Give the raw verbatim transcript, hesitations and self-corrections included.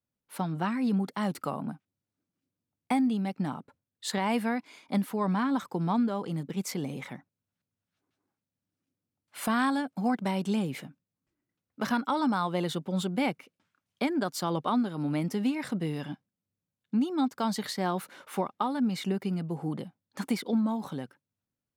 van waar je moet uitkomen. Andy McNab, schrijver en voormalig commando in het Britse leger. Falen hoort bij het leven. We gaan allemaal wel eens op onze bek en dat zal op andere momenten weer gebeuren. Niemand kan zichzelf voor alle mislukkingen behoeden. Dat is onmogelijk.